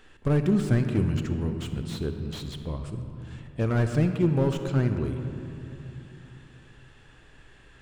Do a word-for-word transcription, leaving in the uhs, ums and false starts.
But I do thank you, Mister Rokesmith, said Missus Boffin, and I thank you most kindly.